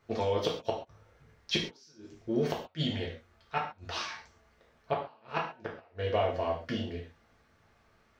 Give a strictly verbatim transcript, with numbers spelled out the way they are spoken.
不同的状况，就是无法避免安排，啊，安排没办法避免。